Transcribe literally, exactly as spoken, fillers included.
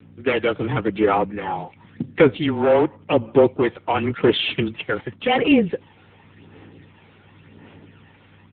that doesn't have a job now because he wrote a book with unchristian characters. That is